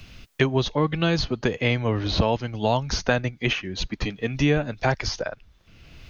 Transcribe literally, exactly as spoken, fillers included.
It was organized with the aim of resolving long-standing issues between India and Pakistan.